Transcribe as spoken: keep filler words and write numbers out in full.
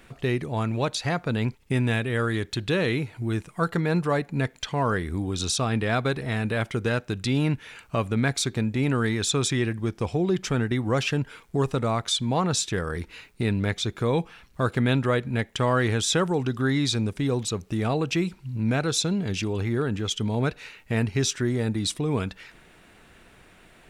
Update on what's happening in that area today with Archimandrite Nectari, who was assigned abbot and after that the dean of the Mexican deanery associated with the Holy Trinity Russian Orthodox Monastery in Mexico. Archimandrite Nectari has several degrees in the fields of theology, medicine, as you will hear in just a moment, and history, and he's fluent